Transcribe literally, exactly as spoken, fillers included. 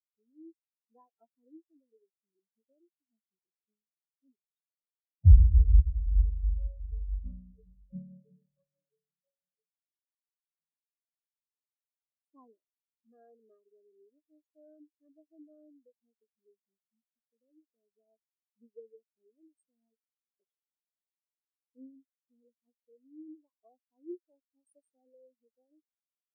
کنید در آخرین شماره سال هزار و چهارصد و سی سلام، من مریم میرا هستم. همراه من به تازه ترین پادکست صدای بازار ویژه پایان سال خوش آمدید. این سی و هشتمین و آخرین پادکست سال هزار و